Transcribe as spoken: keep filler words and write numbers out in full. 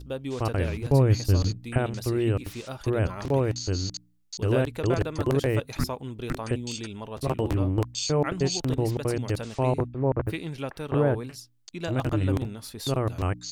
أسباب وتداعيات الحصار الديني المسيحي في آخر العام، وذلك بعدما كشف إحصاء بريطاني للمرة الأولى عن هبوط نسبة معتنقيه في إنجلترا وويلز إلى أقل من نصف السكان.